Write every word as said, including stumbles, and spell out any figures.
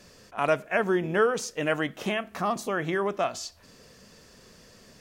out of every nurse and every camp counselor here with us.